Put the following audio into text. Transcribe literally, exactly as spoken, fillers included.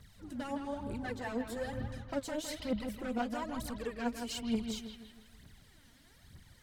W domu i na działce, chociaż kiedy wprowadzono segregację śmieci.